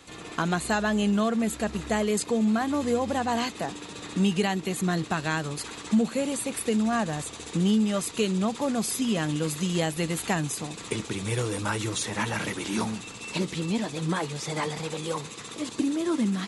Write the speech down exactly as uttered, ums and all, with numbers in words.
Amasaban enormes capitales con mano de obra barata, migrantes mal pagados, mujeres extenuadas, niños que no conocían los días de descanso. El primero de mayo será la rebelión. El primero de mayo será la rebelión. El primero de mayo.